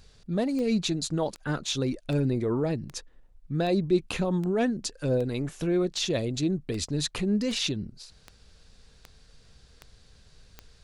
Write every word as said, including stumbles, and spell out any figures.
Many agents not actually earning a rent may become rent earning through a change in business conditions.